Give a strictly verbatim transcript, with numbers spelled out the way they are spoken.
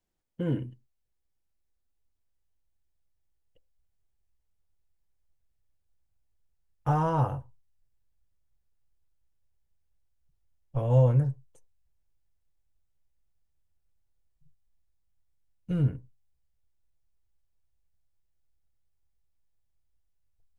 嗯，啊，哦，那嗯